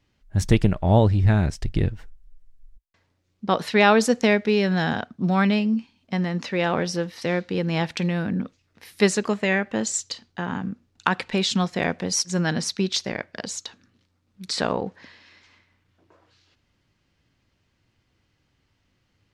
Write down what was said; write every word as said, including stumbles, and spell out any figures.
has taken all he has to give. About three hours of therapy in the morning and then three hours of therapy in the afternoon. Physical therapist, um, occupational therapist, and then a speech therapist. So